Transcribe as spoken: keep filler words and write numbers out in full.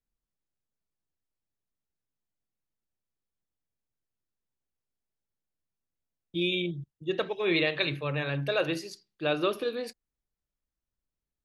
Y yo tampoco viviría en California. La neta, las veces, las dos, tres veces.